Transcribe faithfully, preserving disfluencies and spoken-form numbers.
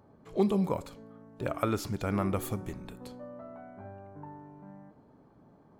und um Gott, der alles miteinander verbindet.